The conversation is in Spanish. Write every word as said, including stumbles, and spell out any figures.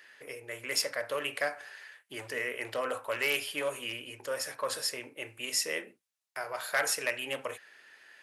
en la Iglesia Católica y en, en todos los colegios y, y todas esas cosas se empiece a bajarse la línea, por ejemplo,